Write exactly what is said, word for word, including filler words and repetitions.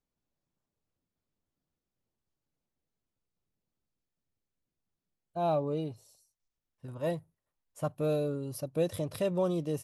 Ah oui, c'est vrai. Ça peut, ça peut être une très bonne idée.